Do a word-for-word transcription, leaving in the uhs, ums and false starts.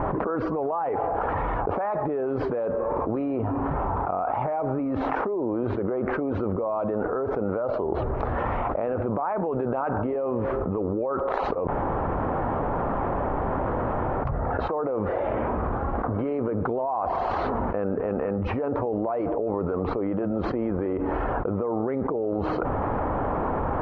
personal life. The fact is that we uh, have these truths, the great truths of God, in earthen vessels. And if the Bible did not give the warts of, sort of gave a gloss and, and, and gentle light over them so you didn't see the, the wrinkles